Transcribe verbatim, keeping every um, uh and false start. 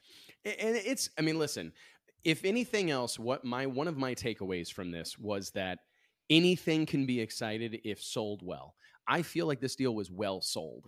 And it's, I mean, listen, if anything else, what my, one of my takeaways from this was that anything can be excited if sold well. I feel like this deal was well sold.